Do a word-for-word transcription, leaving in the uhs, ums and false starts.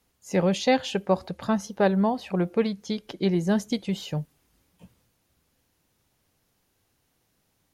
Ses recherches portent principalement sur le politique et les institutions.